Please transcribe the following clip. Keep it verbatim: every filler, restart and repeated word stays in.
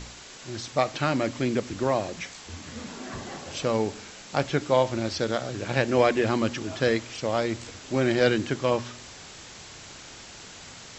And it's about time I cleaned up the garage. So I took off, and I said I, I had no idea how much it would take. So I went ahead and took off